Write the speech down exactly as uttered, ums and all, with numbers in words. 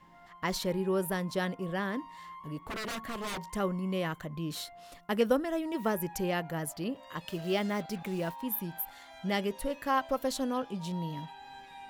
Aciarirwo Zanjan, Iran, agikorera Karaj tauni-inĩ ya Kadish. Agithomera University ya Gazdi, akigĩa na degree ya physics na agĩtuĩka professional engineer.